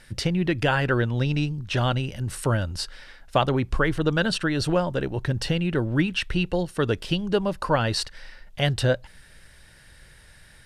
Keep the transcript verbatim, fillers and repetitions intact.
Continue to guide her in Leaning, Johnny, and friends. Father, we pray for the ministry as well, that it will continue to reach people for the kingdom of Christ and to